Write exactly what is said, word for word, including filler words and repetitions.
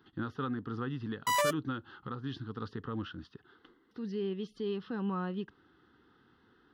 иностранные производители абсолютно различных отраслей промышленности. В студии Вести эф эм Виктор.